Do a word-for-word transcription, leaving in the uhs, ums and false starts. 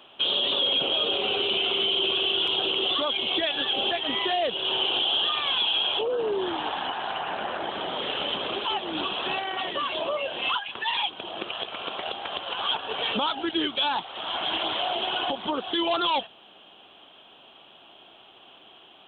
Cross the jet, that's the second save. Mark Viduka. For two one up.